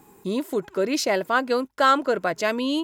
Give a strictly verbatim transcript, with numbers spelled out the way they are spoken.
हीं फुटकरीं शॅल्फां घेवन काम करपाचें आमी?